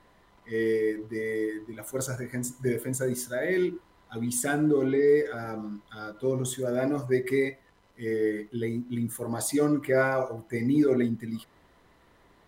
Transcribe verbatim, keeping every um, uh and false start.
eh, de, de las Fuerzas de, de Defensa de Israel, avisándole a, a todos los ciudadanos de que eh, la, la información que ha obtenido la inteligencia